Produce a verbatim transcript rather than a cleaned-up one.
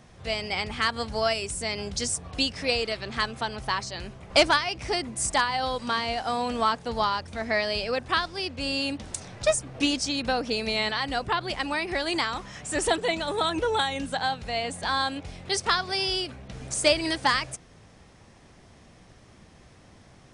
And, and have a voice and just be creative and having fun with fashion. If I could style my own walk the walk for Hurley, it would probably be just beachy bohemian. I don't know, probably, I'm wearing Hurley now, so something along the lines of this. Um, just probably stating the fact